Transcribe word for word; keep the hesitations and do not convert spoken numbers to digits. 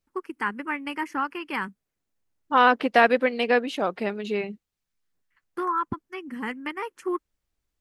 आपको किताबें पढ़ने का शौक है क्या? हाँ, किताबें पढ़ने का भी शौक है मुझे। तो आप अपने घर में ना एक छोटा